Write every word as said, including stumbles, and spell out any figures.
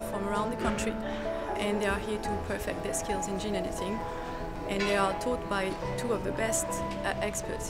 from around the country, and they are here to perfect their skills in gene editing, and they are taught by two of the best uh, experts